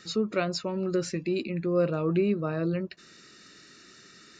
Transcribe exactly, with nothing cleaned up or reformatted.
also transformed the city into a rowdy, violent